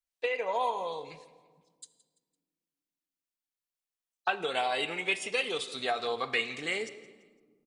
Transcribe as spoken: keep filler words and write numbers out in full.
Però, allora, in università io ho studiato, vabbè, inglese